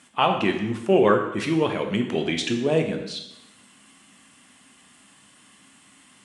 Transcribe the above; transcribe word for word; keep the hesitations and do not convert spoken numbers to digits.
I'll give you four if you will help me pull these two wagons.